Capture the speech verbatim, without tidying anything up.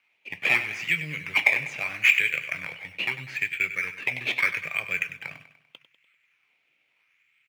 Die Priorisierung durch Kennzahlen stellt auch eine Orientierungshilfe bei der Dringlichkeit der Bearbeitung dar.